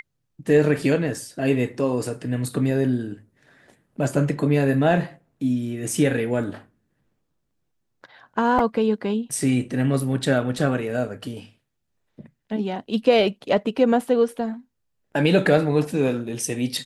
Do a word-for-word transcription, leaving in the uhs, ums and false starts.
Tres regiones, hay de todo, o sea, tenemos comida del, bastante comida de mar y de sierra igual. Ah, ok, ok. Sí, tenemos mucha, mucha variedad aquí. Ah, ya. ¿Y qué? ¿A ti qué más te gusta? A mí lo que más me gusta del, del ceviche